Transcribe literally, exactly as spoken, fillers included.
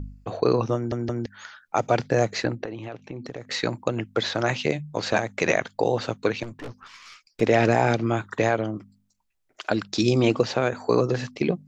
los juegos donde, donde aparte de acción tenías harta interacción con el personaje, o sea, crear cosas, por ejemplo, crear armas, crear alquimia y cosas, juegos de ese estilo.